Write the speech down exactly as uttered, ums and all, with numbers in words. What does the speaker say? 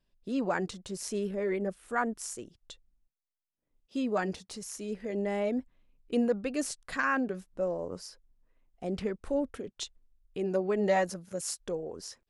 He wanted to see her in a front seat. He wanted to see her name in the biggest kind of bills, and her portrait in the windows of the stores.